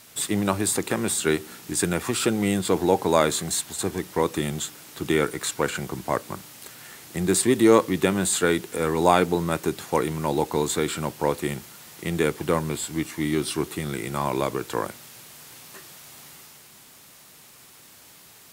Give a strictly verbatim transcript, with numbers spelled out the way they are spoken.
Immunohistochemistry is an efficient means of localizing specific proteins to their expression compartment. In this video, we demonstrate a reliable method for immunolocalization of protein in the epidermis, which we use routinely in our laboratory.